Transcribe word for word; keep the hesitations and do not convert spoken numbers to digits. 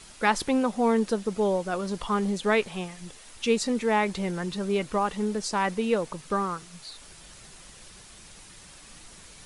Grasping the horns of the bull that was upon his right hand, Jason dragged him until he had brought him beside the yoke of bronze.